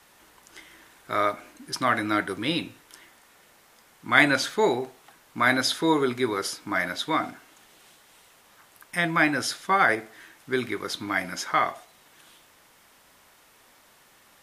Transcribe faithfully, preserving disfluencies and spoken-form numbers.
uh, is not in our domain. Minus four, minus four will give us minus one. And minus five will give us minus half.